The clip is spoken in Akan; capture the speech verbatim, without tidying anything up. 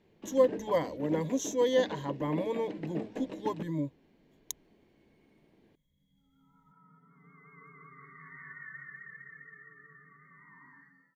tuodu a wɔn ahosuo yɛ ahabammono gu kukuo bi mu.